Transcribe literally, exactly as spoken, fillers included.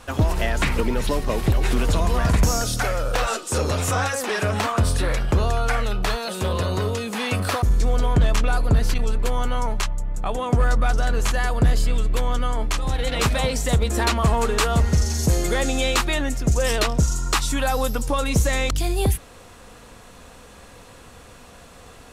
The hard ass, don't be no slowpoke. Do the talk rap. Blockbuster, till the fire spit a monster. Blood on the dance floor, Louis V car. You went on that block when that shit was going on. I wasn't worried about the other side when that shit was going on. Throw it in their face every time I hold it up. Granny ain't feeling too well. Shoot out with the police saying, can you